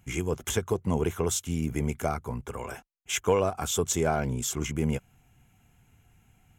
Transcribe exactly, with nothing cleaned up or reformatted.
Život překotnou rychlostí vymyká kontrole. Škola a sociální služby mě